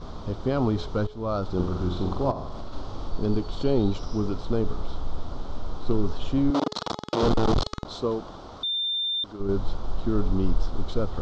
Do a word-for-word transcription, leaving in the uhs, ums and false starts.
a family specialized in producing cloth, and exchanged with its neighbors. So with shoes, candles, soap, goods, cured meats, et cetera.